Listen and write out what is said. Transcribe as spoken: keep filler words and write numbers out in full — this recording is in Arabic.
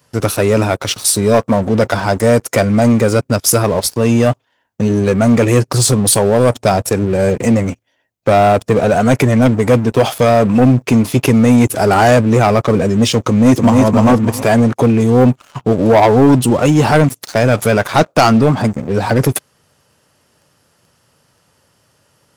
تتخيلها كشخصيات موجودة كحاجات كالمانجا ذات نفسها الأصلية، المانجا اللي هي القصص المصورة بتاعت الانمي. فبتبقى الأماكن هناك بجد تحفة، ممكن في كمية ألعاب ليها علاقة بالأنيميشن وكمية مهارات بتتعمل كل يوم وعروض وأي حاجة أنت تتخيلها في بالك. حتى عندهم حاج... الحاجات